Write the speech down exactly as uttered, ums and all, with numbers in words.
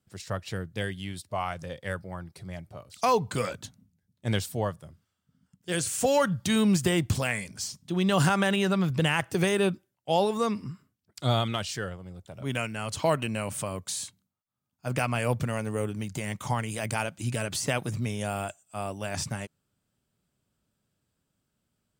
infrastructure, they're used by the airborne command post. Oh, good. And there's four of them. There's four Doomsday planes. Do we know how many of them have been activated? All of them? Uh, I'm not sure. Let me look that up. We don't know. It's hard to know, folks. I've got my opener on the road with me, Dan Carney. I got He got upset with me uh, uh, last night.